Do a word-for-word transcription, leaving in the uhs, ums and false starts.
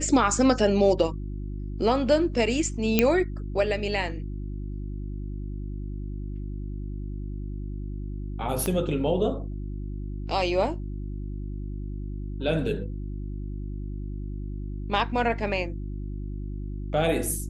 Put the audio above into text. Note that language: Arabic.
اسم عاصمة الموضة؟ لندن، باريس، نيويورك، ولا ميلان؟ عاصمة الموضة. أيوة. لندن. معاك مرة كمان. باريس.